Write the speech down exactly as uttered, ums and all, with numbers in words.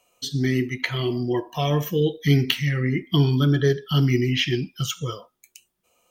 may become more powerful and carry unlimited ammunition as well.